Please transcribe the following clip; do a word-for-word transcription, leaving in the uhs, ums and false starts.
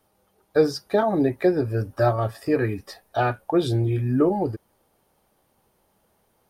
Azekka nekk ad beddeɣ ɣef tiɣilt, aɛekkaz n Yillu deg uxxam.